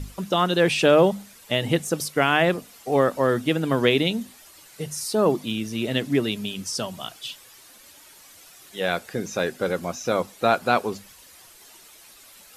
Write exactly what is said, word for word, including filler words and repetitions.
jumped onto their show and hit subscribe or, or given them a rating, it's so easy and it really means so much. Yeah, I couldn't say it better myself. That that was